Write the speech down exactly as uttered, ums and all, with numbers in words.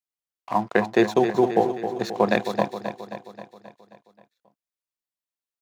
aunque este subgrupo es conexo.